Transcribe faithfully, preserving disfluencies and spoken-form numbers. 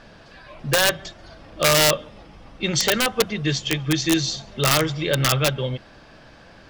that uh, in Senapati district, which is largely a Naga domain,